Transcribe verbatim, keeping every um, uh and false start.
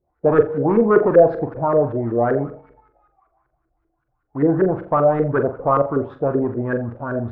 that if we look at eschatology right, we are going to find that a proper study of the end times